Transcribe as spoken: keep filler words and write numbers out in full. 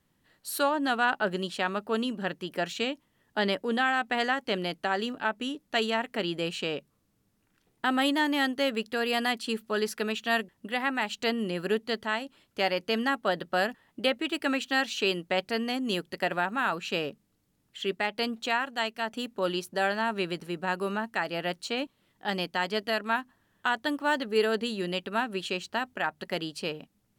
સો નવા અગ્નિશામકોની ભરતી કરશે અને ઉનાળા પહેલાં તેમને તાલીમ આપી તૈયાર કરી દેશે. આ મહિનાને અંતે વિક્ટોરિયાના ચીફ પોલીસ કમિશનર ગ્રેહામ એશ્ટન નિવૃત્ત થાય ત્યારે તેમના પદ પર ડેપ્યુટી કમિશનર શેન પેટનને નિયુક્ત કરવામાં આવશે. શ્રી પેટન ચાર દાયકાથી પોલીસ દળના વિવિધ વિભાગોમાં કાર્યરત છે અને તાજેતરમાં આતંકવાદ વિરોધી યુનિટમાં વિશેષતા પ્રાપ્ત કરી છે.